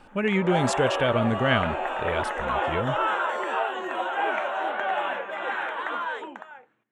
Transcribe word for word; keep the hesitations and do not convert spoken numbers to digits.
"What are you doing stretched out on the ground?" they asked Pinocchio.